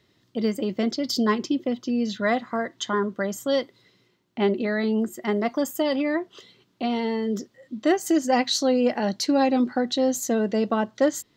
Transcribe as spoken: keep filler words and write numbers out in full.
It is a vintage nineteen fifties red heart charm bracelet and earrings and necklace set here. And this is actually a two-item purchase, so they bought this